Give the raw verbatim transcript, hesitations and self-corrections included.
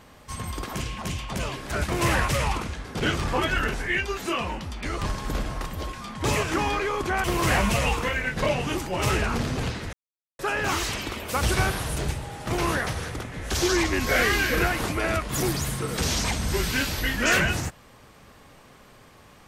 This fighter is in the zone! I'm almost ready to call this one! Screaming Nightmare Booster! Would this be the end?